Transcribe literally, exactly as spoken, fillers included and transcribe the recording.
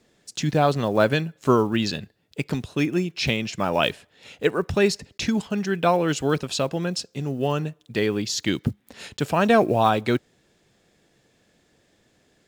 It's two thousand eleven for a reason. It completely changed my life. It replaced two hundred dollars worth of supplements in one daily scoop. To find out why, go